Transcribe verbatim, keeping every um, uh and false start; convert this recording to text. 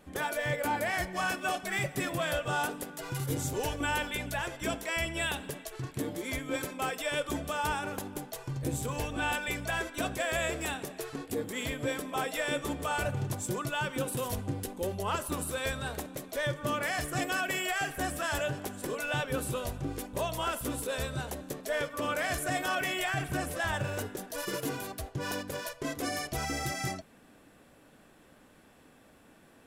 Me alegraré cuando Cristi vuelva. Es una linda antioqueña que vive en Valledupar. Es una linda antioqueña que vive en Valledupar. Sus labios son como azucenas que florecen a orilla del Cesar. Sus labios son como azucenas que florecen a orilla del Cesar.